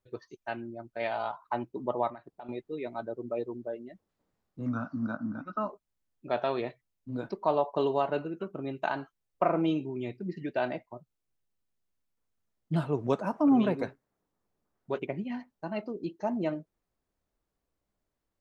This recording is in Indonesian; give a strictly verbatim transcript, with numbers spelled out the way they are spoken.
Gostikan yang kayak hantu berwarna hitam itu yang ada rumbai-rumbainya? Enggak, enggak, enggak. Itu enggak tahu ya. Enggak. Itu kalau keluar negeri itu permintaan per minggunya itu bisa jutaan ekor. Nah, lo buat apa mau mereka? Buat ikan, iya, karena itu ikan yang